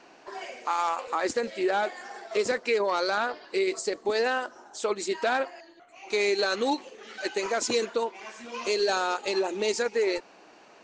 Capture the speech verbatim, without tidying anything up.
a, a esta entidad es a que ojalá eh, se pueda solicitar que la A N U C tenga asiento en, la, en las mesas de